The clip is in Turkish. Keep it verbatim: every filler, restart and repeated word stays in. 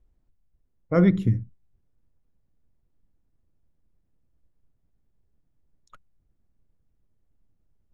Tabii ki.